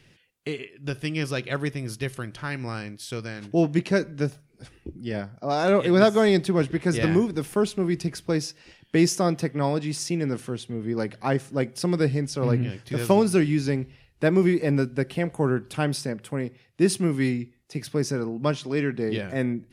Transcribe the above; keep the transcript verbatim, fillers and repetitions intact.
it, the thing is, like, everything's different timelines. So then, well, because the yeah, I don't without was, going into too much because yeah. the movie, the first movie takes place based on technology seen in the first movie. Like I like some of the hints are like, mm-hmm. like the phones they're using. That movie and the the camcorder timestamp twenty. This movie takes place at a much later date, yeah. and